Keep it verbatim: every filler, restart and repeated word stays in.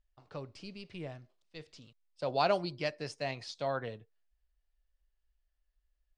code T B P N fifteen. So why don't we get this thing started